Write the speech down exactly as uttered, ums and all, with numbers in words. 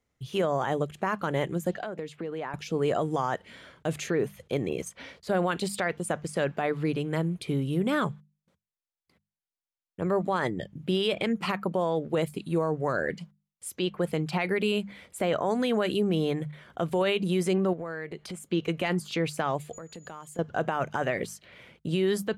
heal, I looked back on it and was like, oh, there's really actually a lot of truth in these. So I want to start this episode by reading them to you now. Number one, be impeccable with your word. Speak with integrity, say only what you mean, avoid using the word to speak against yourself or to gossip about others. Use the